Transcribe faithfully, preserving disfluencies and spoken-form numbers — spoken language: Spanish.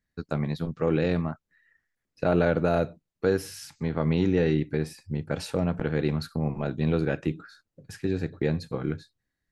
eso también es un problema. O sea, la verdad, pues mi familia y pues mi persona preferimos como más bien los gaticos. Es que ellos se cuidan solos.